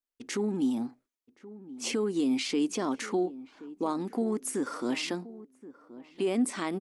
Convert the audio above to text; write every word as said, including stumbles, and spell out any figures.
朱明。蚯蚓谁叫出？王姑自何生？莲残